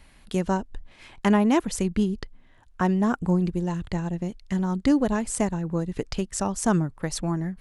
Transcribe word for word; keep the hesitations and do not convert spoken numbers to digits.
give up, and I never say beat. I'm not going to be laughed out of it, and I'll do what I said I would if it takes all summer, Chris Warner.